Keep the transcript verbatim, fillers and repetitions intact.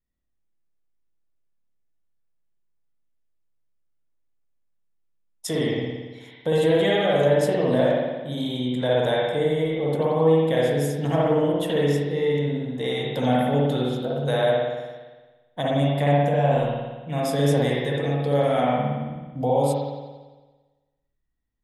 Sí, pues yo llevo la verdad el celular y la verdad que otro hobby que a veces no hago mucho es el de tomar fotos. La verdad, a mí me encanta, no sé, salir de pronto a bosque